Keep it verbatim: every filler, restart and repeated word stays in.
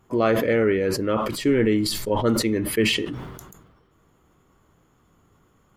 wildlife areas and opportunities for hunting and fishing.